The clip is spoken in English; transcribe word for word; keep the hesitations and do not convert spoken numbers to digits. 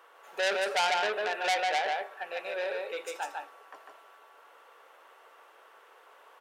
They have started men like that, and anyway it takes time.